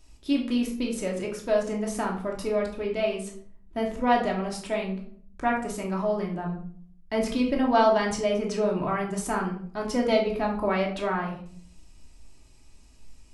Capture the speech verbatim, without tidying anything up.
Keep these pieces exposed in the sun for two or three days, then thread them on a string, practicing a hole in them, and keep in a well-ventilated room or in the sun until they become quite dry.